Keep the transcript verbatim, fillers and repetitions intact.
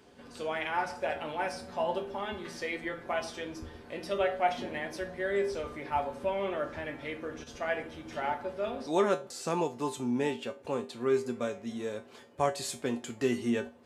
So I ask that unless called upon, you save your questions until that question and answer period. So if you have a phone or a pen and paper, just try to keep track of those. What are some of those major points raised by the uh, participant today here?